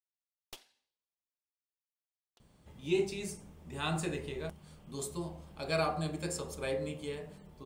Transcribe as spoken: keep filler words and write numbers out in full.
ये चीज ध्यान से देखिएगा। दोस्तों, अगर आपने अभी तक सब्सक्राइब नहीं किया है तो